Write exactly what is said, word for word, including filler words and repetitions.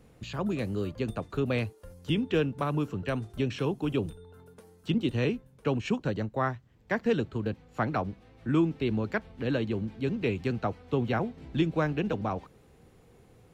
sáu mươi nghìn người dân tộc Khmer, chiếm trên ba mươi phần trăm dân số của vùng. Chính vì thế, trong suốt thời gian qua, các thế lực thù địch, phản động luôn tìm mọi cách để lợi dụng vấn đề dân tộc, tôn giáo liên quan đến đồng bào